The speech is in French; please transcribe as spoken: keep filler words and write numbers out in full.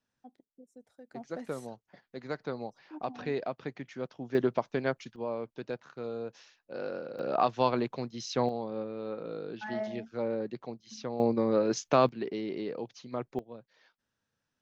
appliquer ce truc en fait. Exactement, exactement. Ouais. Après, après que tu as trouvé le partenaire, tu dois peut-être euh, euh, avoir les conditions, euh, je vais dire, Ouais. euh, des conditions euh, stables et, et optimales pour,